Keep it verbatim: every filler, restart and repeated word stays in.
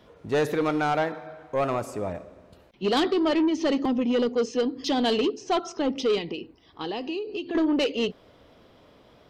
జై శ్రీమన్నారాయణ. ఓ నమః శివాయ. ఇలాంటి మరిన్ని సరికొత్త వీడియోల కోసం ఛానల్ ని సబ్స్క్రైబ్ చేయండి. అలాగే ఇక్కడ ఉండే ఈ